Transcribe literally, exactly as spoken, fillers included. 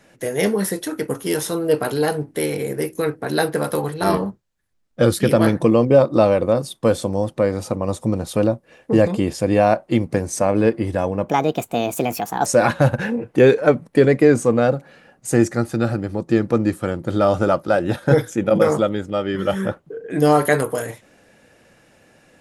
tenemos ese choque porque ellos son de parlante, de con el parlante para todos Sí. lados. Es que Y también bueno, Colombia, la verdad, pues somos países hermanos con Venezuela y ujú, aquí sería impensable ir a una playa y que esté silenciosa. O sea, tiene, tiene que sonar seis canciones al mismo tiempo en diferentes lados de la playa, si no, no es la no, misma vibra. no, acá no puede.